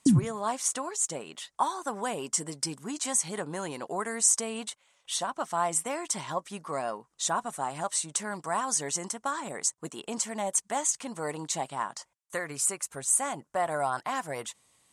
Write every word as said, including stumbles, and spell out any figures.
real-life store stage, all the way to the did we just hit a million orders stage. Shopify's there to help you grow. Shopify helps you turn browsers into buyers with the internet's best converting checkout. thirty-six percent better on average.